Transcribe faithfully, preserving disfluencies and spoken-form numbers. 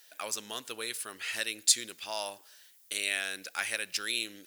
I was a month away from heading to Nepal, and I had a dream